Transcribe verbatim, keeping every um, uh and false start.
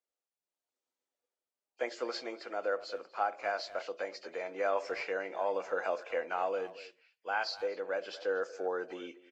Thanks for listening to another episode of the podcast. Special thanks to Danielle for sharing all of her healthcare knowledge. Last day to register for the